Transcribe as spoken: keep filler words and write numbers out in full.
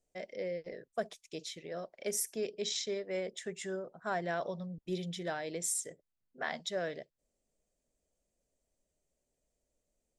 e, vakit geçiriyor. Eski eşi ve çocuğu hala onun birincil ailesi. Bence öyle.